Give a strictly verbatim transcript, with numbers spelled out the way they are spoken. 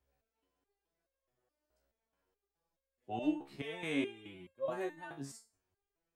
Okay, go ahead and have a